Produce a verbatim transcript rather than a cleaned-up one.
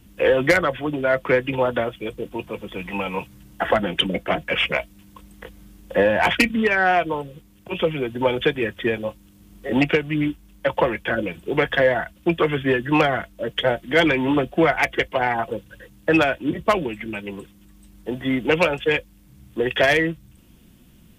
Ghana for you now creating what that's the post office of Jumano. I found them to my part extra. I think yeah no post office of Jumano said the no and nipa be a core retirement. Over Kaya post office of Juma Ghana Numa Kua Akepa and a nipa word Jumani. And the never answer Mekai